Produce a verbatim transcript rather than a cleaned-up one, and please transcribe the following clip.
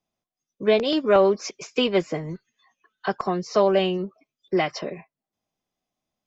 Rennie wrote Stevenson a consoling letter.